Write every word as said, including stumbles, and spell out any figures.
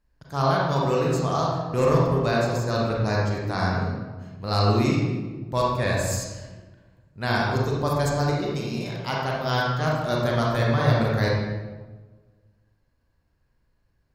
Kalian ngobrolin soal dorong perubahan sosial berkelanjutan melalui podcast. Nah, untuk podcast kali ini akan mengangkat uh, tema-tema yang berkaitan